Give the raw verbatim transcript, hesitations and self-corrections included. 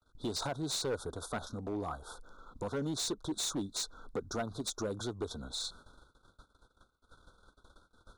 He has had his surfeit of fashionable life, not only sipped its sweets, but drank its dregs of bitterness.